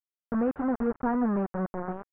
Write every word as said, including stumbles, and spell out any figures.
The making of your son and making believe